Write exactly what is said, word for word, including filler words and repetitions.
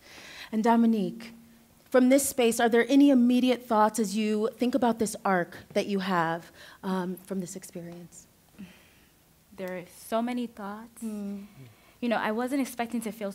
And Dominique, from this space, are there any immediate thoughts as you think about this arc that you have um, from this experience? There are so many thoughts. Mm. You know, I wasn't expecting to feel